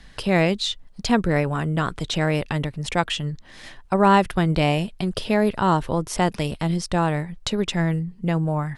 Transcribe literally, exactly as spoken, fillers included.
carriage, a temporary one, not the chariot under construction, arrived one day and carried off old Sedley and his daughter to return no more.